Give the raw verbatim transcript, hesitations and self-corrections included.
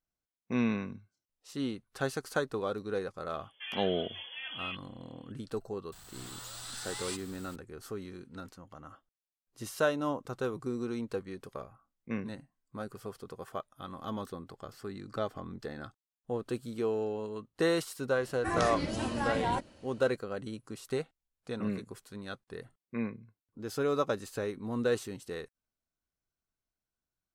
うん、し対策サイトがあるぐらいだから、おあのリートコードっていうサイトが有名なんだけど、そういうなんつうのかな、実際の例えば Google インタビューとか、うん、ね、マイクロソフトとかファあの Amazon とかそういう ガーファム みたいな大手企業で出題された問題を誰かがリークしてっていうのが結構普通にあって、うん、でそれをだから実際問題集にして